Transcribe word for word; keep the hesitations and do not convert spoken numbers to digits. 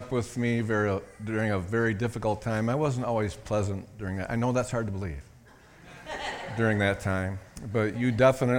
with me very, during a very difficult time. I wasn't always pleasant during that. I know that's hard to believe during that time, but you definitely